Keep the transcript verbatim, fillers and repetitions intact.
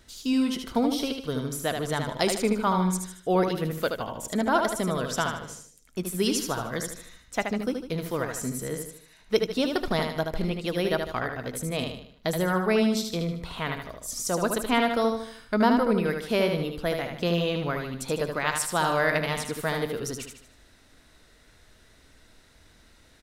huge cone-shaped blooms that resemble ice cream cones or even footballs, and about a similar size. It's these flowers, technically inflorescences, that give the plant the paniculata part of its name, as they're arranged in panicles. So what's a panicle? Remember when you were a kid and you play that game where you take a grass flower and ask your friend if it was a